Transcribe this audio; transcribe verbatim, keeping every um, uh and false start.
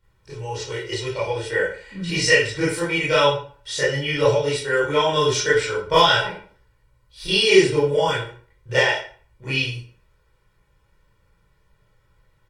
The most is with the Holy Spirit. Mm-hmm. He said, it's good for me to go, sending you the Holy Spirit. We all know the scripture, but he is the one that we